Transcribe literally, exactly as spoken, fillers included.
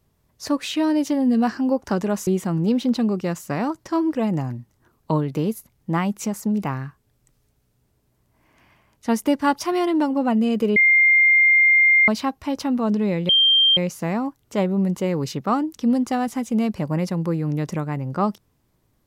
속 시원해지는 음악 한 곡 더 들었어요. 이성님 신청곡이었어요. 톰 그레넌, All These Nights였습니다. 저스트팝 참여하는 방법 안내해드릴게요. 샵 팔천 번으로 열려 있어요. 짧은 문자에 오십 원, 긴 문자와 사진에 백 원의 정보 이용료 들어가는 거